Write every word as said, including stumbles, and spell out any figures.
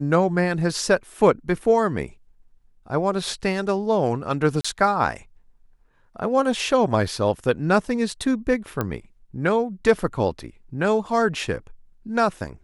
no man has set foot before me. I want to stand alone under the sky. I want to show myself that nothing is too big for me, no difficulty, no hardship, nothing.